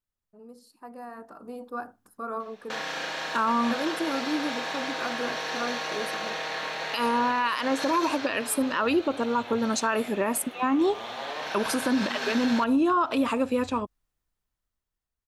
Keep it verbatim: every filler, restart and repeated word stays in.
مش حاجة تقضية وقت فراغ وكده. اه. طب انتي قوليلي، بتحبي تقضي وقت فراغك في ايه صحيح؟ آه، انا الصراحه بحب ارسم قوي، بطلع كل مشاعري في الرسم يعني، وخصوصا بالوان الميه، اي حاجه فيها شعب.